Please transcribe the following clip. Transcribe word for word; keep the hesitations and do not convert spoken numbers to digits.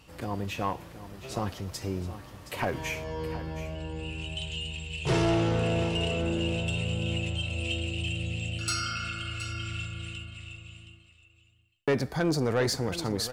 Garmin Sharp Cycling Team coach. It depends on the race how much time we spend.